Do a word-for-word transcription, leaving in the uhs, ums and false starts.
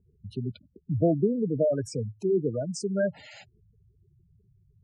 Je moet voldoende beveiligd zijn tegen ransomware.